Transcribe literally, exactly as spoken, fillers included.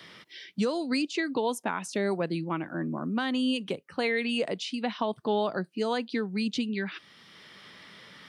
You'll reach your goals faster, whether you want to earn more money, get clarity, achieve a health goal, or feel like you're reaching your